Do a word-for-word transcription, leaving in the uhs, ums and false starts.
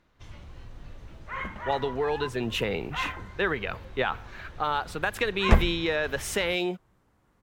while the world is in change. There we go. Yeah. Uh, so that's going to be the uh, the saying